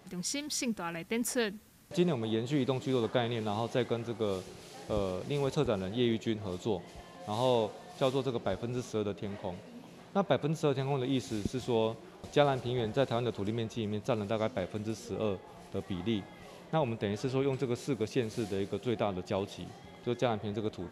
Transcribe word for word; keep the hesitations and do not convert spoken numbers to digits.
重新性大来展出。今年我们延续移动聚落的概念，然后再跟这个呃另一位策展人叶玉君合作，然后叫做这个百分之十二的天空。那百分之十二天空的意思是说，嘉南平原在台湾的土地面积里面占了大概百分之十二的比例。那我们等于是说用这个四个县市的一个最大的交集，就是嘉南平原这个土